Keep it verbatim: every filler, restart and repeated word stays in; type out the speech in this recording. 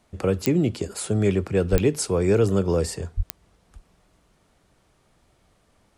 Противники сумели преодолеть свои разногласия.